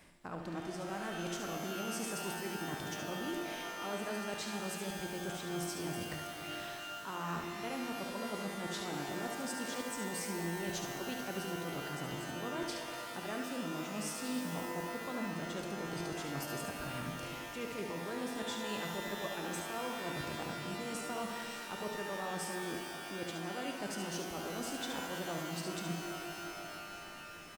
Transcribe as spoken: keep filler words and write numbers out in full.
Tá automatizovaná vie, čo robí, nemusí sa sústrediť na to, čo robí, ale zrazu začína rozvíjať pri tejto činnosti jazyk. A beriem ako plnohodnotného člena domácnosti, všetci musíme niečo robiť, aby sme to dokázali fungovať a v rámci jeho možností ho od úplného začiatku do týchto činností zapájam. Čiže keď bol dvojmesačný a potreboval a nespal, lebo teda nikdy nespal a potrebovala som niečo navariť, tak som ho šupla do nosiča a pozeral na nosiča.